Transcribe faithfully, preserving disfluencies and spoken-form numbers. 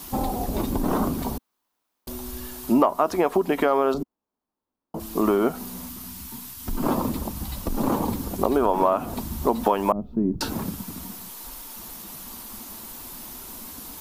Non, atingin fort ni cameras. Lő. Na mi van már? Robbanj már szét.